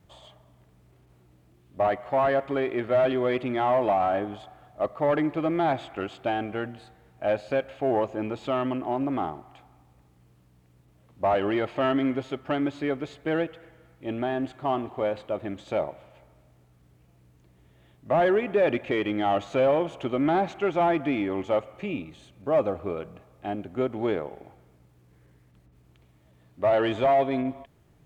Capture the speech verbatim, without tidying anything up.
by quietly evaluating our lives according to the Master's standards as set forth in the Sermon on the Mount, by reaffirming the supremacy of the Spirit in man's conquest of himself, by rededicating ourselves to the Master's ideals of peace, brotherhood, and goodwill, by resolving